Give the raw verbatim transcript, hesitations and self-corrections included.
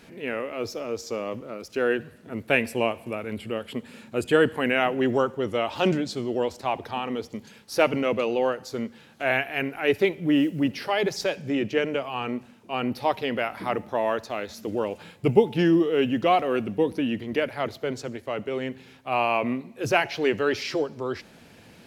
you know, as, as, uh, as Jerry, and thanks a lot for that introduction. As Jerry pointed out, we work with uh, hundreds of the world's top economists and seven Nobel laureates, and uh, and I think we we try to set the agenda on on talking about how to prioritize the world. The book you uh, you got, or the book that you can get, How to Spend seventy-five billion dollars, um, is actually a very short version.